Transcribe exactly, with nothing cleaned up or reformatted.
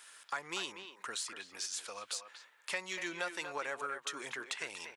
I mean, proceeded Missus Phillips, can you do nothing whatever to entertain